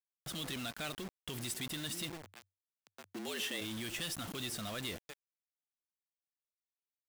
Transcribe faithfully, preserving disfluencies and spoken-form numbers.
Смотрим на карту, то в действительности большая ее часть находится на воде.